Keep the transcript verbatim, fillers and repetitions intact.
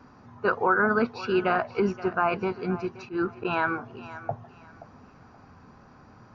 The order Lichida is divided into two families.